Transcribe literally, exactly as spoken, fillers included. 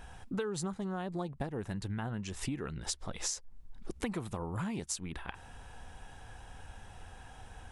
There's nothing I'd like better than to manage a theater in this place. But think of the riots we'd have.